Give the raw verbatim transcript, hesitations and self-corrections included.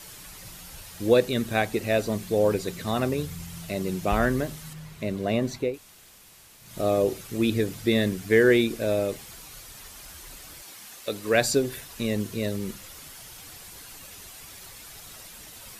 what impact it has on Florida's economy and environment and landscape. Uh, we have been very uh, aggressive in in